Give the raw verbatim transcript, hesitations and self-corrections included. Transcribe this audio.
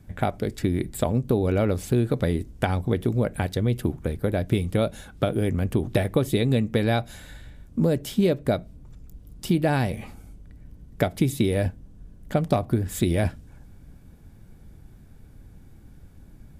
นะครับก็ถือสองตัวแล้วเราซื้อเข้าไปตามเข้าไปทุกงวดอาจจะไม่ถูกเลยก็ได้เพียงแต่ว่าบังเอิญมันถูกแต่ก็เสียเงินไปแล้วเมื่อเทียบกับที่ได้กับที่เสียคำตอบคือเสีย